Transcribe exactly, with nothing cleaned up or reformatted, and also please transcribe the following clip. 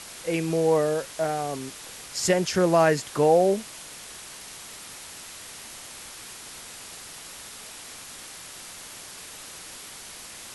a more um, centralized goal.